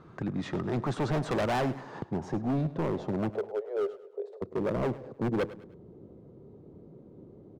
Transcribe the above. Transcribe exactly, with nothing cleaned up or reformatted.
televisione. In questo senso la RAI mi ha seguito e sono molto orgoglioso di questo, perché la RAI, quindi la